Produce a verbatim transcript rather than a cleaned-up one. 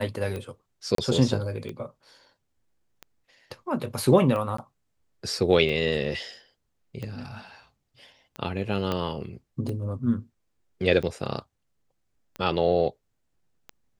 入っただけでしょ。そう初心者なそうそだけというか。高ってやっぱすごいんだろうな。う。すごいね。いやー、あれだな。でも、うん。いやでもさ、あの、